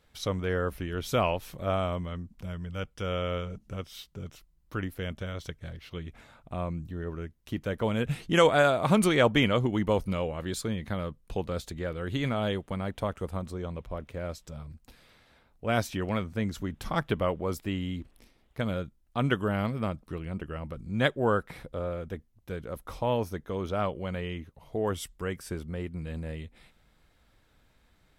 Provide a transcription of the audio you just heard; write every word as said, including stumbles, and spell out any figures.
some there for yourself. Um, I'm, I mean, that uh, that's that's pretty fantastic, actually. Um, you were able to keep that going. You know, uh, Huntsley Albino, who we both know, obviously, and he kind of pulled us together. He and I, when I talked with Huntsley on the podcast um, last year, one of the things we talked about was the kind of underground, not really underground, but network uh, that, that of calls that goes out when a horse breaks his maiden in a